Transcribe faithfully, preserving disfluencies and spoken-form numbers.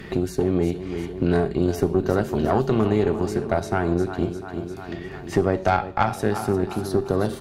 Tem o seu e-mail na, em sobre o telefone. A outra maneira, você tá saindo aqui, você vai estar tá acessando aqui o seu telefone.